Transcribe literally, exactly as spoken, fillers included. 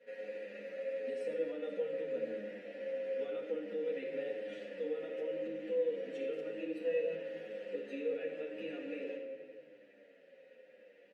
जैसे हमें one upon two करना है, वन अपॉइंट टू में देखना है तो वन अपॉइंट टू तो जीरो वन के बीच रहेगा, तो जीरो एंड वन की हमने